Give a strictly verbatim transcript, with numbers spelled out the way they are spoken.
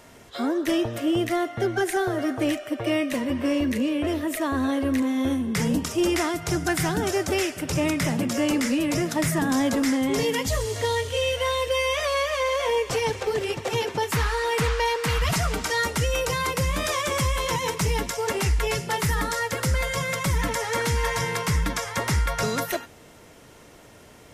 हाँ गई थी रात बाजार देख के डर गई भीड़ हजार में। गई थी रात बाजार देख के डर गई भीड़ हजार में। मेरा झुमका हीरा रे जयपुर के बाजार में। मेरा झुमका हीरा रे जयपुर के बाजार में।